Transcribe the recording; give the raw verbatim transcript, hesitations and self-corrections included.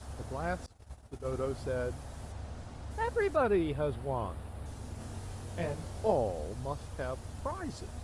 At last, the dodo said, "Everybody has won, and all must have prizes."